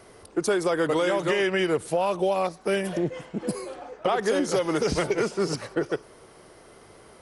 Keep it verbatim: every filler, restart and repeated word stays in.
It tastes like a glaze. Y'all gave me the Fogwas thing. I gave you some of this. This is good.